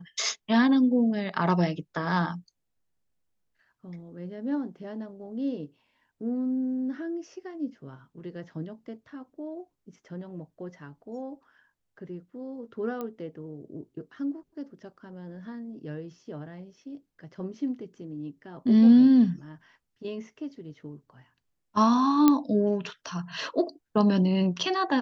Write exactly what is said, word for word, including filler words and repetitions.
대한항공을 알아봐야겠다. 어 왜냐면 대한항공이 운항 시간이 좋아. 우리가 저녁 때 타고 이제 저녁 먹고 자고 그리고 돌아올 때도 우- 요- 한국에 도착하면은 한 열 시, 열한 시, 그러니까 점심때쯤이니까 오고 갈 때 음, 아마 비행 스케줄이 좋을 거야. 아, 오, 좋다. 어, 그러면은 캐나다